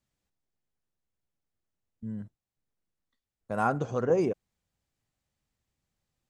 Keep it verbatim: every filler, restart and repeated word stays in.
مم. كان عنده حرية.